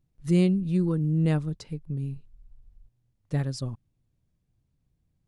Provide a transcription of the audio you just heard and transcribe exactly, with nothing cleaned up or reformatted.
then you will never take me. That is all.